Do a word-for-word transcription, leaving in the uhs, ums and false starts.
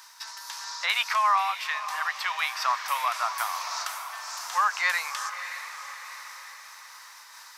eighty car auctions every two weeks on tow lot dot com. We're getting